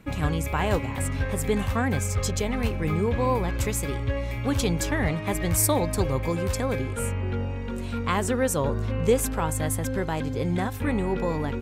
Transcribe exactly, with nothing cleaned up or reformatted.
County's biogas has been harnessed to generate renewable electricity, which in turn has been sold to local utilities. As a result, this process has provided enough renewable electricity